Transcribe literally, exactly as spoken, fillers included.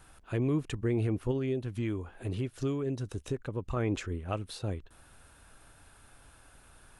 I moved to bring him fully into view, and he flew into the thick of a pine tree, out of sight.